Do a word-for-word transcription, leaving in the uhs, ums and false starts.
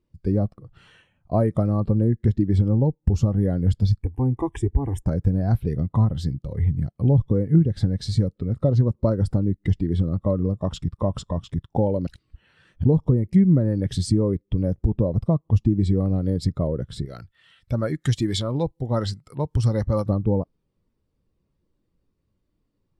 sitten jatko aikanaan tuonne ykkösdivisionin loppusarjaan, josta sitten vain kaksi parasta etenee F-liigan karsintoihin. Ja lohkojen yhdeksänneksi sijoittuneet karsivat paikastaan ykkösdivisionan kaudella kaksikymmentäkaksi kaksikymmentäkolme. Lohkojen kymmenenneksi sijoittuneet putoavat kakkosdivisioonaan ensi kaudeksiaan. Tämä ykkösdivisionan loppusarja pelataan tuolla